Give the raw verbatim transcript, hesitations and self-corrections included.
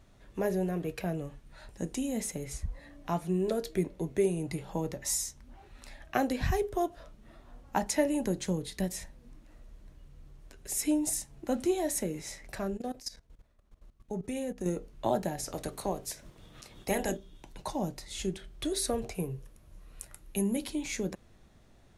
Mazi Nnamdi Kanu, the D S S have not been obeying the orders. And the I P O B are telling the judge that since the D S S cannot obey the orders of the court, then the court should do something in making sure that